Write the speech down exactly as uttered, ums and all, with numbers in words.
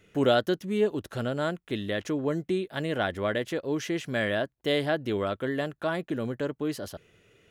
पुरातत्वीय उत्खननांत किल्ल्याच्यो वण्टी आनी राजवाड्याचे अवशेश मेळ्ळ्यात ते ह्या देवळाकडल्यान कांय किलोमीटर पयस आसात.